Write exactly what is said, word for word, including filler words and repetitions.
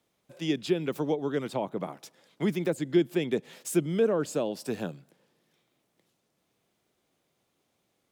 the agenda for what we're going to talk about. We think that's a good thing, to submit ourselves to him.